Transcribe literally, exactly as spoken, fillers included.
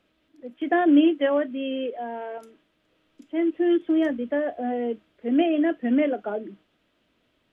지다 미데오디 센트 수야 디다 별매나 별매라가